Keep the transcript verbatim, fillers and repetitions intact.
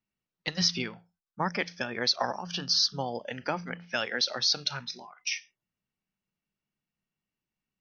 In this view, market failures are often small and government failures are sometimes large.